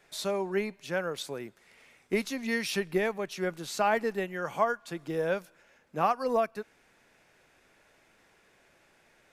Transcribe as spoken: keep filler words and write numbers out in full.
sow, reap generously. Each of you should give what you have decided in your heart to give, not reluctant.